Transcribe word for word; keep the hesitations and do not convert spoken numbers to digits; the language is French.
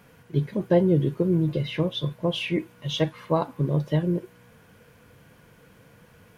Les campagnes de communication sont conçues à chaque fois en internes.